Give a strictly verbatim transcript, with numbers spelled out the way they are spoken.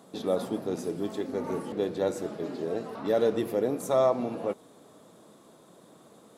la sută se duce către G S P C, iar diferența am împărțit